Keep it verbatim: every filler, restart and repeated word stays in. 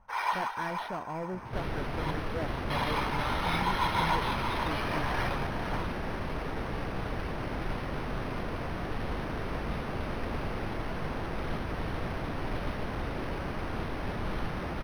but I shall always suffer from regret that I did not meet the commitment to you.